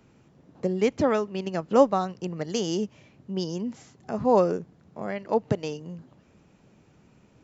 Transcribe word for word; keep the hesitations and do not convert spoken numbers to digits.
The literal meaning of lobang in Malay means a hole or an opening.